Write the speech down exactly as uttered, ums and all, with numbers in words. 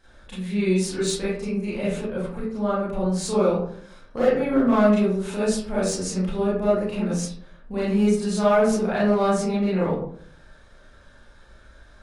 To views respecting the effort of quicklime upon soil, let me remind you of the first process employed by the chemist when he is desirous of analysing a mineral.